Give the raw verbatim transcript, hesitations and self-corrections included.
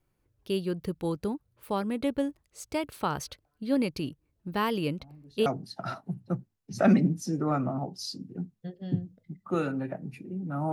के युद्धपोतों formidable, steadfast, unity, Valiant 下午茶三明治都还蛮好吃的，嗯个人的感觉，然后